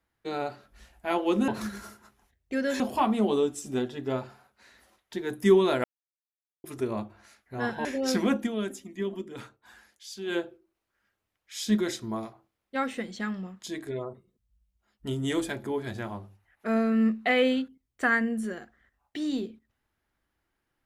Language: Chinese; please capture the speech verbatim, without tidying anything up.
呃，哎，我那丢的是画面我都记得，这个这个丢了，然后不得，然后什么丢了请丢不得，是是个什么？要选项吗？这个你你有选给我选项好了。嗯，A 簪子，B